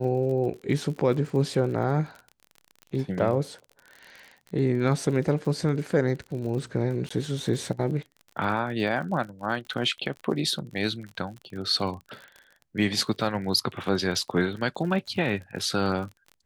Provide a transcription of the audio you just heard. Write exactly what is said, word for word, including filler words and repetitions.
o- isso pode funcionar e Sim. tal. E nossa mente ela funciona diferente com música, né? Não sei se você sabe. Ah, e é, mano. Ah, então acho que é por isso mesmo, então, que eu só vivo escutando música pra fazer as coisas. Mas como é que é essa.